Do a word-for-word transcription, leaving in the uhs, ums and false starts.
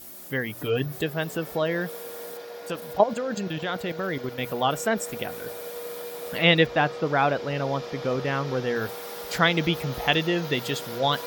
very good defensive player. So Paul George and DeJounte Murray would make a lot of sense together. And if that's the route Atlanta wants to go down, where they're trying to be competitive, they just want